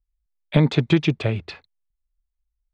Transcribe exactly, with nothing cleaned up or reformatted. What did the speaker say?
interdigitate